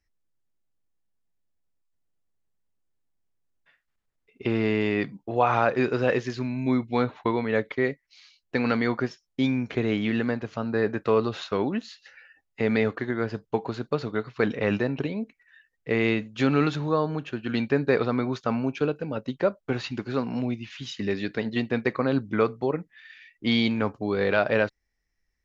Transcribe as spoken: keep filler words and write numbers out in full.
Eh, wow, eh, o sea, ese es un muy buen juego. Mira que tengo un amigo que es increíblemente fan de, de todos los Souls. Eh, me dijo que creo que hace poco se pasó, creo que fue el Elden Ring. Eh, yo no los he jugado mucho, yo lo intenté, o sea, me gusta mucho la temática, pero siento que son muy difíciles. Yo, te- yo intenté con el Bloodborne y no pude, era, era